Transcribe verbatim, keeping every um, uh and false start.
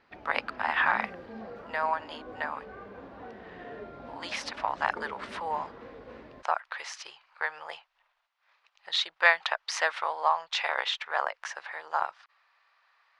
break my heart. No one need know it. Least of all that little fool, thought Christie grimly, as she burnt up several long-cherished relics of her love.